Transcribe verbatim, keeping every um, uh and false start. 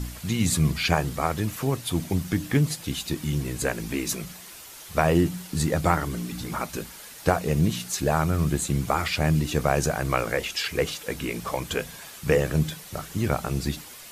diesem scheinbar den Vorzug und begünstigte ihn in seinem Wesen, weil sie Erbarmen mit ihm hatte, da er nichts lernen und es ihm wahrscheinlicherweise einmal recht schlecht ergehen konnte, während nach ihrer Ansicht